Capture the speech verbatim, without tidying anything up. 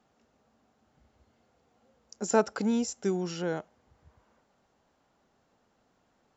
заткнись ты уже